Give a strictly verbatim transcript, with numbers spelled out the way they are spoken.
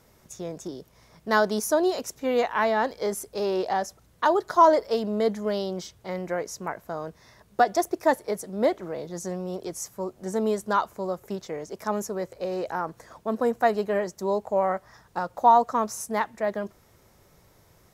T N T. Now the Sony Xperia Ion is a, uh, I would call it a mid-range Android smartphone, but just because it's mid-range doesn't mean it's full, doesn't mean it's not full of features. It comes with a um, one point five gigahertz dual-core uh, Qualcomm Snapdragon